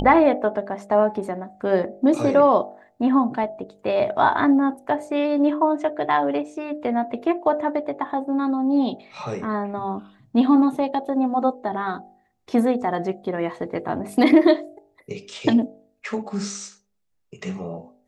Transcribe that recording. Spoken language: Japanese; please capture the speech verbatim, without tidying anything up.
ダイエットとかしたわけじゃなく、むしろ日本帰ってきて、わあ、懐かしい日本食だ、嬉しいってなって結構食べてたはずなのに、はい。あの、日本の生活に戻ったら、気づいたらじゅっキロ痩せてたんですね。え、結局す、でも、